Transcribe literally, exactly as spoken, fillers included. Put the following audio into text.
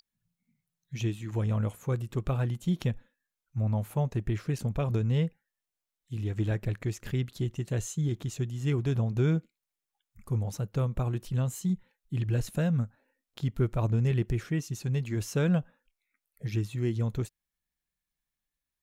Jésus, voyant leur foi, dit au paralytique, « Mon enfant, tes péchés sont pardonnés. » Il y avait là quelques scribes qui étaient assis et qui se disaient au-dedans d'eux, « Comment cet homme parle-t-il ainsi? Il blasphème. Qui peut pardonner les péchés si ce n'est Dieu seul ?» Jésus ayant aussi